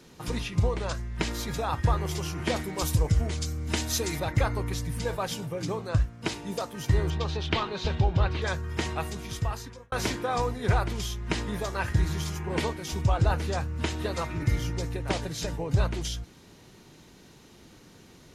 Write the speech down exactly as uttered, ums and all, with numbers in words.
Βρει χειμώνα, σιδά πάνω στο σουγιά του μαστροπού. Σε είδα κάτω και στη φλέβα σου βελώνα. Είδα τους νέους να σε σπάνε σε κομμάτια. Αφού έχει σπάσει προτάσει τα όνειρά τους. Είδα να χτίζεις τους προδότες σου παλάτια. Για να πλουτίζουνε και τα τρισεγγονά τους.